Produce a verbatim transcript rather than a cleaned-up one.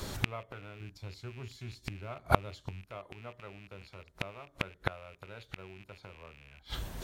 La penalització consistirà a descomptar una pregunta encertada per cada tres preguntes errònies.